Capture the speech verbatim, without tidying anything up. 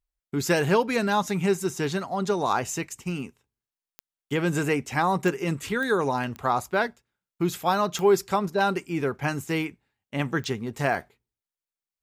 who said he'll be announcing his decision on July sixteenth. Givens is a talented interior line prospect whose final choice comes down to either Penn State and Virginia Tech.